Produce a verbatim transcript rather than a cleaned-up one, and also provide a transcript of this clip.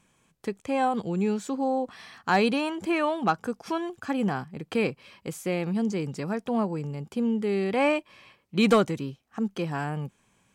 득태연, 온유, 수호, 아이린, 태용, 마크, 쿤, 카리나 이렇게 에스엠 현재 이제 활동하고 있는 팀들의 리더들이 함께한